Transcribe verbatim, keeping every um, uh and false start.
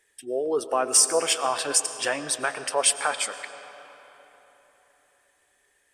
Wall is by the Scottish artist James Mackintosh Patrick.